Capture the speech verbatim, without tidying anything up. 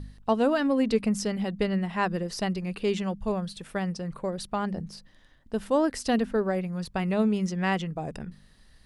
Although Emily Dickinson had been in the habit of sending occasional poems to friends and correspondents, the full extent of her writing was by no means imagined by them.